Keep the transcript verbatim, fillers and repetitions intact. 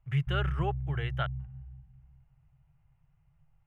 भितर रोप उडयतात.